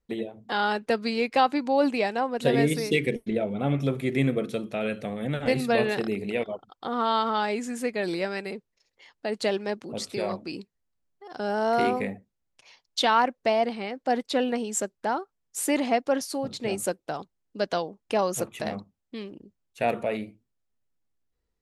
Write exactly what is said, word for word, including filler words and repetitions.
लिया। आ, तभी ये काफी बोल दिया ना, अच्छा, मतलब ये ऐसे। इससे कर लिया होगा ना, मतलब कि दिन भर चलता रहता हूँ है ना, दिन इस भर। बात से देख लिया होगा। हाँ हाँ, इसी से कर लिया मैंने। पर चल मैं पूछती हूँ अच्छा, अभी। ठीक है। चार पैर हैं पर चल नहीं सकता, सिर है पर सोच नहीं अच्छा। सकता। बताओ क्या हो सकता है। अच्छा, हम्म। चारपाई।